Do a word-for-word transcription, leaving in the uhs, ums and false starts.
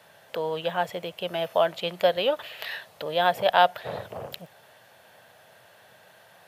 तो यहाँ से देखिए मैं फ़ॉन्ट चेंज कर रही हूँ। तो यहाँ से आप